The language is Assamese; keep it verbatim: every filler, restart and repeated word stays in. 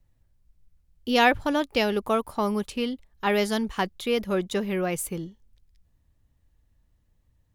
ইয়াৰ ফলত তেওঁলোকৰ খং উঠিল আৰু এজন ভাতৃয়ে ধৈৰ্য হেৰুৱাইছিল।